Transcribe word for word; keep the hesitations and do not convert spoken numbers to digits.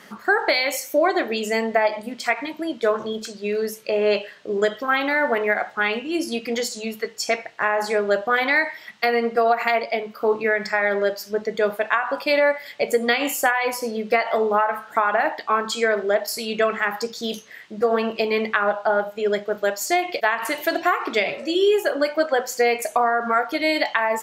Purpose for the reason that you technically don't need to use a lip liner when you're applying these. You can just use the tip as your lip liner and then go ahead and coat your entire lips with the Doe Foot applicator. It's a nice size, so you get a lot of product onto your lips so you don't have to keep going in and out of the liquid lipstick. That's it for the packaging. These liquid lipsticks are marketed as